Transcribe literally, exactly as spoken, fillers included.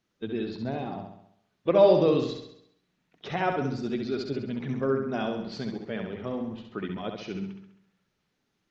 it is now. But all of those cabins that existed have been converted now into single-family homes, pretty much, and